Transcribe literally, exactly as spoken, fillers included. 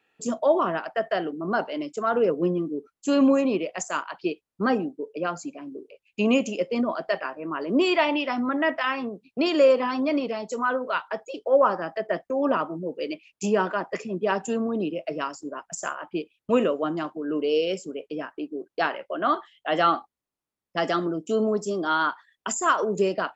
ချင်းဩဝါဒအတက်တက်လို့မမှတ်ပဲနဲ့ကျမတို့ရဲ့ဝိညာဉ်ကိုကျွေးမွေးနေတဲ့အစာအဖြစ်မှတ်ယူဖို့အရောက်စီတိုင်းလို့လေဒီနေ့ဒီအသင်းတော်အသက်တာထဲမှာလေနေ့တိုင်းနေ့တိုင်းမနက်တိုင်းနေ့လေတိုင်းညနေတိုင်းကျမတို့ကအတိဩဝါဒတက်တက်တိုးလာဖို့မဟုတ်ပဲနဲ့ဒီဟာကသခင်ပြားကျွေးမွေးနေတဲ့အရာဆိုတာအစာအဖြစ်မွေးလော်ဝမ်းမြောက်ဖို့လိုတယ်ဆိုတဲ့အရာလေးကိုရတယ်ပေါ့နော်ဒါကြောင့်ဒါကြောင့်မလို့ကျွေးမွေးခြင်းကအစအဦးတွေက